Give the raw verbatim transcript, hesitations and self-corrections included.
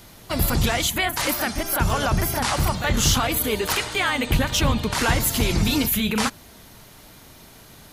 Im Vergleich wär's, ist ein Pizzaroller, bist ein Opfer, weil du Scheiß redest. Gib dir eine Klatsche und du bleibst kleben wie eine Fliege.